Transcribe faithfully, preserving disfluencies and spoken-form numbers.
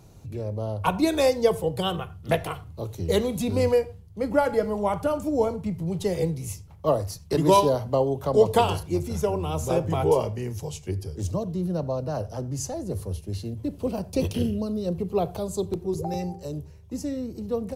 Yeah, but adeɛ na enye for Ghana meka. Okay. Enu ti me me me grad me watamfo wo people mu che N D C. All right. Because, but we'll come okay, back to this. If it's on our side, people are being frustrated. It's not even about that. And besides the frustration, people are taking money and people are canceling people's name and you say you don't get